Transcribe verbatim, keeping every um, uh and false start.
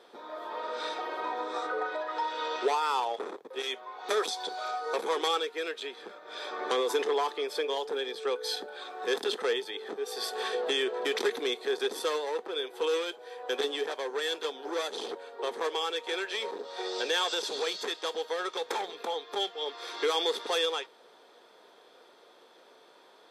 Wow, the burst of harmonic energy on those interlocking single alternating strokes. This is crazy. This is, you, you trick me because it's so open and fluid, and then you have a random rush of harmonic energy, and now this weighted double vertical, boom, boom, boom, boom. You're almost playing like